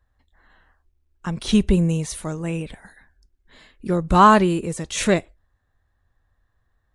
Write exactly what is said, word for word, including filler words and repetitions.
I'm keeping these for later. Your body is a trick.